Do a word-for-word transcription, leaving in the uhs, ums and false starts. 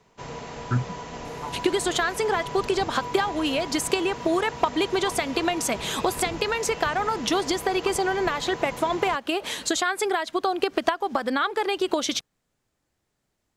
क्योंकि सुशांत सिंह राजपूत की जब हत्या हुई है, जिसके लिए पूरे पब्लिक में जो सेंटिमेंट्स हैं, उस सेंटिमेंट्स के कारण और जो जिस तरीके से उन्होंने नेशनल प्लेटफॉर्म पे आके सुशांत सिंह राजपूत और उनके पिता को बदनाम करने की कोशिश